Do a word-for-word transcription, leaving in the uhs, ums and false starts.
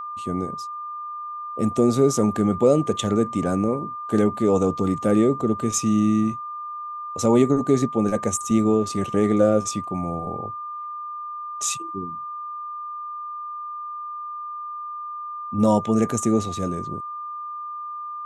religiones. Entonces, aunque me puedan tachar de tirano, creo que, o de autoritario, creo que sí, o sea, güey, yo creo que sí pondría castigos y reglas y como, sí, no, pondría castigos sociales, güey.